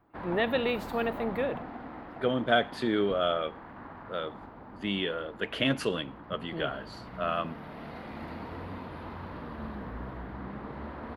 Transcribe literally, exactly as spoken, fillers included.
never leads to anything good. Going back to uh, uh, the uh, the canceling of you guys. Um,